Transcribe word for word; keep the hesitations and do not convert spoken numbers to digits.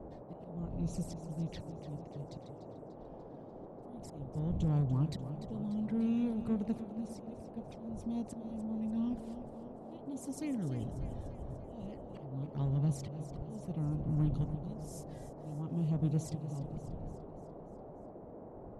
that you aren't necessarily trying to do. For example, do I want to do the laundry or go to the pharmacy to pick up John's meds on my morning off? Not necessarily. But I want all of us to have clothes that aren't wrinkled. I want my hubby to stay healthy.